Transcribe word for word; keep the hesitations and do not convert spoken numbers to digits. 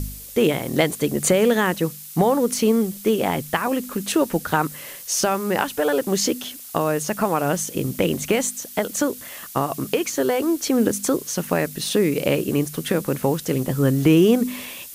Det er en landsdækkende taleradio. Morgenrutinen, det er et dagligt kulturprogram, som også spiller lidt musik. Og så kommer der også en dagens gæst, altid. Og om ikke så længe, ti minutters tid, så får jeg besøg af en instruktør på en forestilling, der hedder Lægen.